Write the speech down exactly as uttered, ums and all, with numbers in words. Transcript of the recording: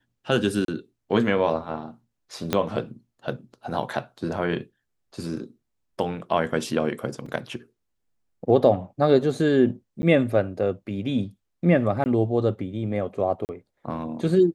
它的就是我为什么要报道它形状很很很好看，就是它会就是东凹一块西凹一块这种感觉。我懂，那个就是面粉的比例，面粉和萝卜的比例没有抓对，就嗯，是